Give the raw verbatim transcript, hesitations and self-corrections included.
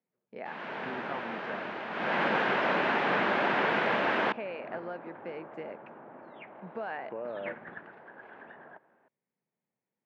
Yeah. You can call me Jack. Hey, I love your big dick. But... But...